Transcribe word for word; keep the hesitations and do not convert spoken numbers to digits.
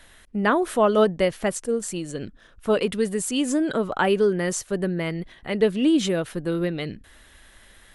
Now followed their festal season, for it was the season of idleness for the men and of leisure for the women.